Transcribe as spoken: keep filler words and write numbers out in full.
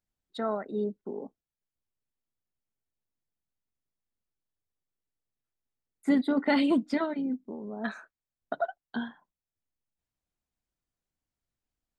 做衣服。蜘蛛可以做衣服吗？